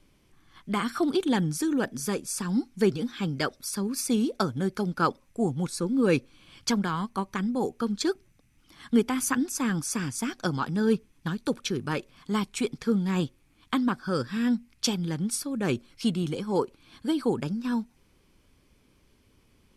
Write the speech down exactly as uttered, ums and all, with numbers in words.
Đã không ít lần dư luận dậy sóng về những hành động xấu xí ở nơi công cộng của một số người, trong đó có cán bộ công chức. Người ta sẵn sàng xả rác ở mọi nơi, nói tục chửi bậy là chuyện thường ngày, ăn mặc hở hang, chen lấn xô đẩy khi đi lễ hội, gây gổ đánh nhau.